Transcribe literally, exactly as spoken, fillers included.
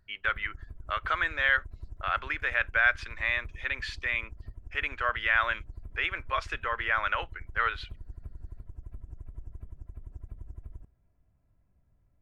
E W. Uh, come in there. Uh, I believe they had bats in hand, hitting Sting, hitting Darby Allin. They even busted Darby Allin open. There was